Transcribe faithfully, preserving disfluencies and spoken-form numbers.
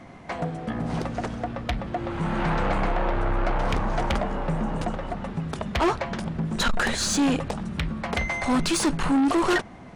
어? 저 글씨 어디서 본 것 같...